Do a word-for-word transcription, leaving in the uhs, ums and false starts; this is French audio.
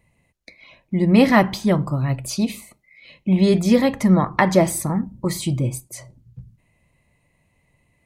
Le Merapi, encore actif, lui est directement adjacent au sud-est.